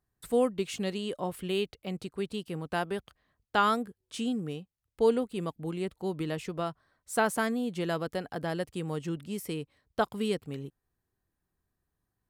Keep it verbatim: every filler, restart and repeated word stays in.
Oxford dictionary of late اینٹیکویٹی کے مطابق تانگ چین میں پولو کی مقبولیت کو بلا شبہ ساسانی جلاوطن عدالت کی موجودگی سے تقویت ملی۔